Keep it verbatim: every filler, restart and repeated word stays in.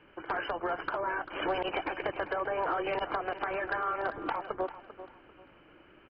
Partial roof collapse. We need to exit the building. All units on the fire ground. Possible.